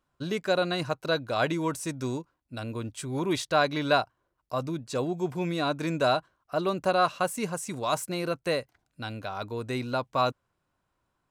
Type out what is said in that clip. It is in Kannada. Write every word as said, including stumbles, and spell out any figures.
ಪಲ್ಲಿಕರನೈ ಹತ್ರ ಗಾಡಿ ಓಡ್ಸಿದ್ದು ನಂಗೊಂಚೂರೂ ಇಷ್ಟ ಆಗ್ಲಿಲ್ಲ. ಅದು ಜವುಗು ಭೂಮಿ ಆದ್ರಿಂದ ಅಲ್ಲೊಂಥರ ಹಸಿ ಹಸಿ ವಾಸ್ನೆ ಇರತ್ತೆ, ನಂಗಾಗೋದೇ ಇಲ್ಲಪ್ಪ ಅದು.